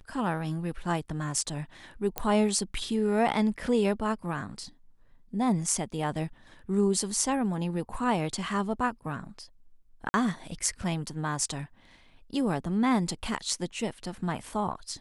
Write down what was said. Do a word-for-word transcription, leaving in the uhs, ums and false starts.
"Coloring," replied the master, "requires a pure and clear background." "Then," said the other, "rules of ceremony require to have a background." "Ah," exclaimed the master, "you are the man to catch the drift of my thought."